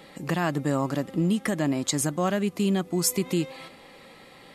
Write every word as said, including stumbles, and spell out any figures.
grad Beograd nikada neće zaboraviti i napustiti